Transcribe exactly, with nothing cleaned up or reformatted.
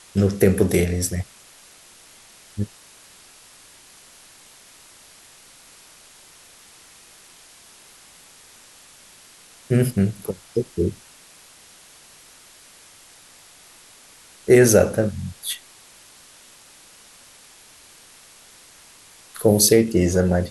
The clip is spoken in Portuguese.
no tempo deles, né? Uhum, com certeza. Exatamente. Com certeza, Mari.